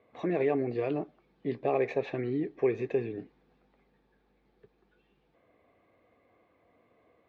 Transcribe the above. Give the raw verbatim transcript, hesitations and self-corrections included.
Première Guerre mondiale, il part avec sa famille pour les États-Unis.